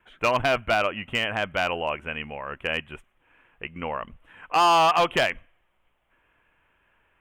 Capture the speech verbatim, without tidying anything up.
Don't have battle. You can't have battle logs anymore, okay? Just ignore them. Uh, okay.